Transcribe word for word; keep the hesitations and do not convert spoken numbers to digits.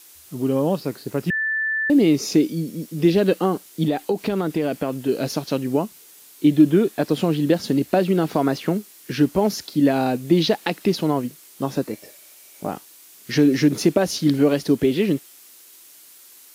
Au bout d'un moment, c'est, c'est fatigant. Mais c'est, il, il, déjà de un, il a aucun intérêt à, perdre de, à sortir du bois. Et de deux, attention Gilbert, ce n'est pas une information. Je pense qu'il a déjà acté son envie dans sa tête. Voilà. Je, je ne sais pas s'il veut rester au P S G. Je ne